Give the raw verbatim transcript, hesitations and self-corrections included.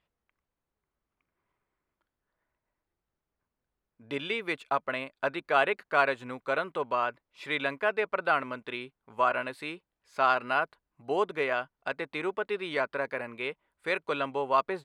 ਦਿੱਲੀ ਵਿੱਚ ਆਪਣੇ ਅਧਿਕਾਰਿਕ ਕਾਰਜ ਨੂੰ ਕਰਨ ਤੋਂ ਬਾਅਦ, ਸ਼੍ਰੀਲੰਕਾ ਦੇ ਪ੍ਰਧਾਨ ਮੰਤਰੀ ਵਾਰਾਣਸੀ, ਸਾਰਨਾਥ, ਬੋਧ ਗਯਾ ਅਤੇ ਤਿਰੂਪਤੀ ਦੀ ਯਾਤਰਾ ਕਰਨਗੇ, ਫਿਰ ਕੋਲੰਬੋ ਵਾਪਿਸ